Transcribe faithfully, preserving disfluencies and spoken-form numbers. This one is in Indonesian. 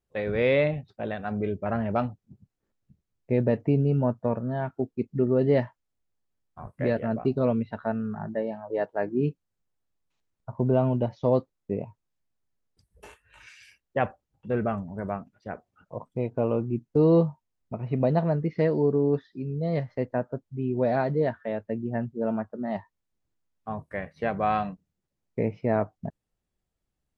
O T W sekalian ambil barang ya Bang. Oke, berarti ini motornya aku keep dulu aja ya. Oke, biar ya, nanti Bang. Kalau misalkan ada yang lihat lagi, aku bilang udah sold gitu ya. Siap, betul Bang. Oke Bang, siap. Oke, kalau gitu makasih banyak, nanti saya urus ininya ya, saya catat di W A aja ya, kayak tagihan segala macamnya ya. Oke, siap Bang. Oke, siap.